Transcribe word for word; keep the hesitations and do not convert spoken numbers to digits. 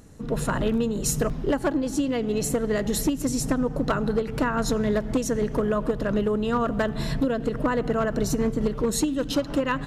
Può fare il ministro. La Farnesina e il Ministero della Giustizia si stanno occupando del caso nell'attesa del colloquio tra Meloni e Orban, durante il quale però la Presidente del Consiglio cercherà